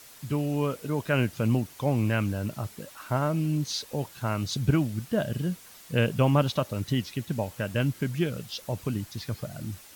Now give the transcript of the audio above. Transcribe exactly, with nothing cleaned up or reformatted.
då råkar han ut för en motgång, nämligen att hans och hans broder, de hade startat en tidskrift tillbaka, den förbjöds av politiska skäl.